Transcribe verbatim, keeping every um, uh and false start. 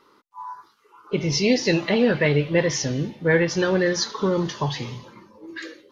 It is used in Ayurvedic medicine where it is known as kurum toti.